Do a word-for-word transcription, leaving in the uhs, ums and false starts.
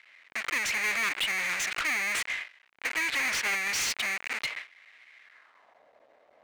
Of course, he will march in the House of Commons, but that also is stupid.